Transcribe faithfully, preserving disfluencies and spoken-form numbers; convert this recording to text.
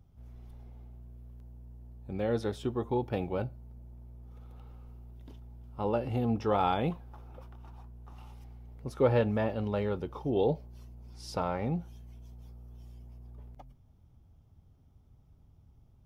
And there's our super cool penguin. I'll let him dry. Let's go ahead and mat and layer the cool sign.